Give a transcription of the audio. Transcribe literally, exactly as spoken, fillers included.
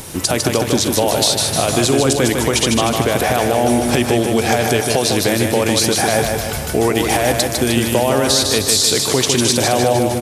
Take the doctor's advice. Uh, there's always been a question mark about how long people would have their positive antibodies that had already had the virus. It's a question as to how long